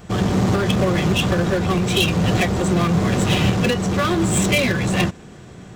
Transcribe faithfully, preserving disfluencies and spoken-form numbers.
Large orange for her home team, the Texas Longhorns. But it's from stairs at